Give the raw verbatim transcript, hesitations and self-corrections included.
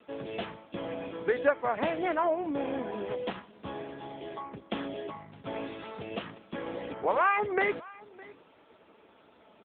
They just are hanging on me. Well, I make